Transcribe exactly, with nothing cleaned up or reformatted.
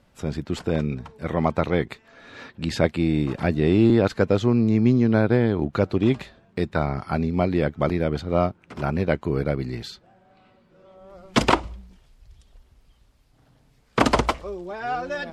zen zituzten erromatarrek gizaki haiei askatasun niminuna ere ukaturik eta animaliak balira bezala lanerako erabiliz.